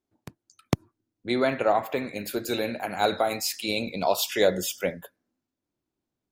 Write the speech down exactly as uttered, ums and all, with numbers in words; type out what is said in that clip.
We went rafting in Switzerland and alpine skiing in Austria this spring.